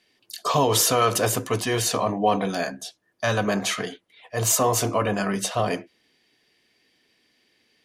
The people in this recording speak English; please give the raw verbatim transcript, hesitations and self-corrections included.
Cole served as a producer on "Wonderland", "Elementary", and "Songs in Ordinary Time".